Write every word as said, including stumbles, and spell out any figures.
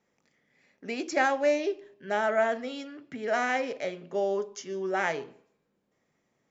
Li Jiawei Naraina Pillai and Goh Chiew Lye